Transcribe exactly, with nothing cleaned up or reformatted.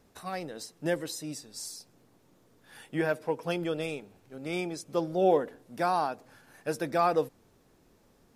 kindness never ceases. You have proclaimed your name. Your name is the Lord God, as the God of